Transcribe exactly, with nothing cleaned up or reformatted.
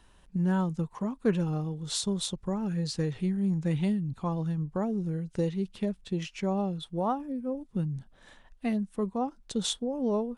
Now the crocodile was so surprised at hearing the hen call him brother that he kept his jaws wide open and forgot to swallow